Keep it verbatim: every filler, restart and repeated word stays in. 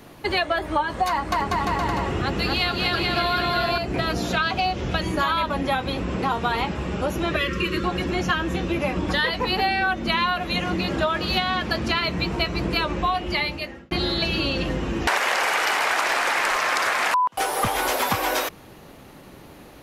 मुझे बस बहुत है। तो ये ये शाहे पंजाबी ढाबा है, उसमें बैठ के देखो कितने शाम से पी रहे चाय पी रहे और चाय और वीरू की जोड़ी है। तो चाय पीते पीते हम पहुंच जाएंगे दिल्ली।